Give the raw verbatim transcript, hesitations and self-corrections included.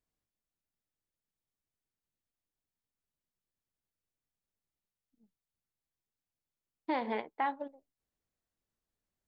হ্যাঁ হ্যাঁ, তাহলে